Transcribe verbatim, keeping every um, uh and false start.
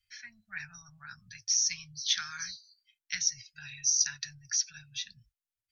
and gravel around it seemed charred as if by a sudden explosion.